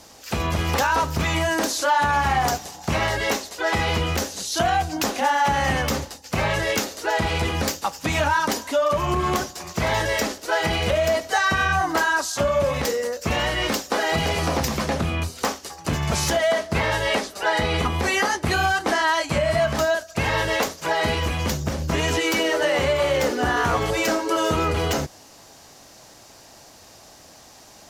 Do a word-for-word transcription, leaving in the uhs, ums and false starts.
Now feeling sad, can't explain, it's a certain kind, can't explain. I feel hot and cold, can't explain, hey down my soul, yeah, can't explain. I said can't explain, I'm feeling good now, yeah, but can't explain. Busy in the head now, feeling blue.